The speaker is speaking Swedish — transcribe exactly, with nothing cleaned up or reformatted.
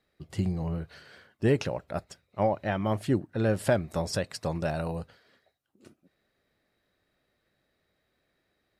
ting. Och det är klart att ja, är man fjorton, eller femton sexton där och